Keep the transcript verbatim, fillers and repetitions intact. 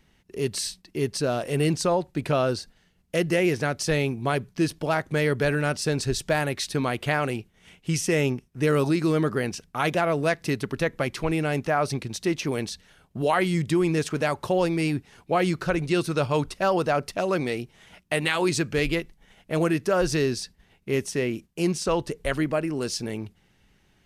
It's it's uh, an insult because Ed Day is not saying my this black mayor better not send Hispanics to my county. He's saying they're illegal immigrants. I got elected to protect my twenty-nine thousand constituents. Why are you doing this without calling me? Why are you cutting deals with a hotel without telling me? And now he's a bigot. And what it does is it's a insult to everybody listening.